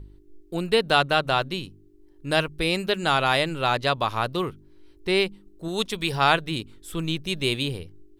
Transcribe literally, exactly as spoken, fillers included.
उं'दे दादा-दादी नरपेंद्र नारायण राजा बहादुर ते कूच बिहार दी सुनीति देवी हे।